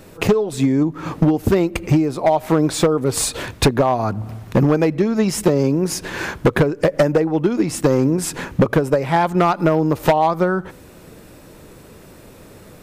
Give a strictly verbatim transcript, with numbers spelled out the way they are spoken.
kills you will think he is offering service to God. And when they do these things, because and they will do these things because they have not known the Father